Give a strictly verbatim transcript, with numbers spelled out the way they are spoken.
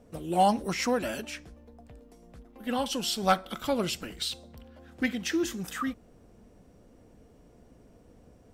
the long or short edge. We can also select a color space. We can choose from three